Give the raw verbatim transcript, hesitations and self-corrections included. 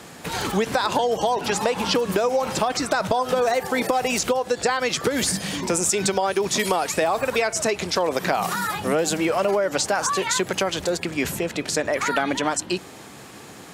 with that whole hog, just making sure no one touches that bongo. Everybody's got the damage boost. Doesn't seem to mind all too much. They are going to be able to take control of the car. For those of you unaware of the stats, Supercharger does give you fifty percent extra damage, and that's equal